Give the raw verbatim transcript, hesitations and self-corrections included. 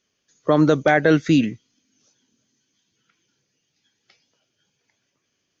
From the battlefield.